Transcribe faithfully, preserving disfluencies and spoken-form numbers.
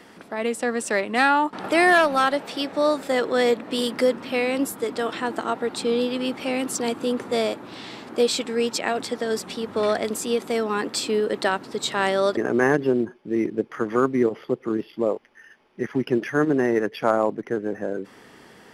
Friday service right now. There are a lot of people that would be good parents that don't have the opportunity to be parents, and I think that they should reach out to those people and see if they want to adopt the child. Imagine the, the proverbial slippery slope. If we can terminate a child because it has